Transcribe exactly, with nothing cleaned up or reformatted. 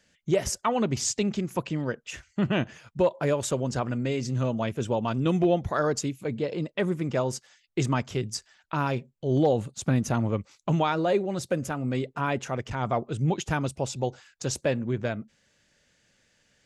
Yes, I want to be stinking fucking rich, but I also want to have an amazing home life as well. My number one priority for getting everything else is my kids. I love spending time with them. And while they want to spend time with me, I try to carve out as much time as possible to spend with them.